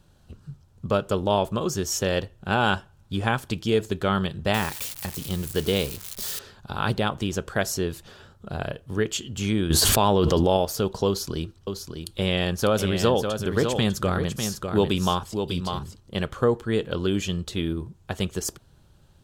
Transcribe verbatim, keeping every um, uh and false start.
But the law of Moses said, ah, you have to give the garment back at the end of the day. Uh, I doubt these oppressive Uh, rich Jews followed the law so closely, closely, and so as a and result, so as a the, result rich man's garments, rich man's garments will be moth will be moth. An appropriate allusion to, I think, this.